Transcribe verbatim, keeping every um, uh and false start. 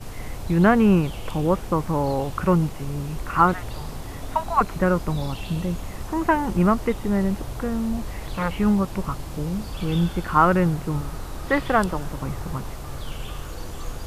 유난히 더웠어서 그런지 가을을 좀 손꼽아 기다렸던 것 같은데 항상 이맘때쯤에는 조금 아쉬운 것도 같고 왠지 가을은 좀 쓸쓸한 정서가 있어가지고